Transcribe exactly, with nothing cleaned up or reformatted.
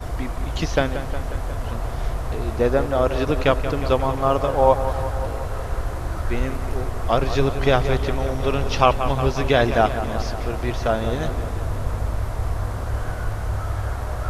bir iki sene dedemle arıcılık yaptığım zamanlarda o benim o arıcılık kıyafetime onların çarpma hızı geldi aklıma sıfır bir saniyede.